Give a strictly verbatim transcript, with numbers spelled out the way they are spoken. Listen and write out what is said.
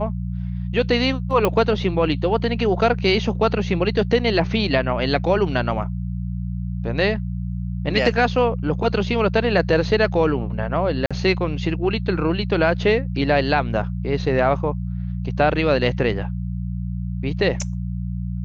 Yo te digo los cuatro simbolitos. Vos tenés que buscar que esos cuatro simbolitos estén en la fila, no, en la columna nomás. ¿Entendés? En Bien. este caso, los cuatro símbolos están en la tercera columna, ¿no? La C con circulito, el rulito, la H y la el lambda, que es ese de abajo, que está arriba de la estrella. ¿Viste?